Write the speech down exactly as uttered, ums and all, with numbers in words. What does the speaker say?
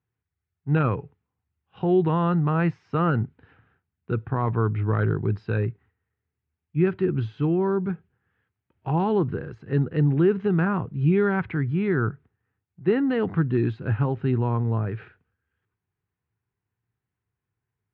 No, hold on, my son, the Proverbs writer would say. You have to absorb all of this and, and live them out year after year. Then they'll produce a healthy, long life.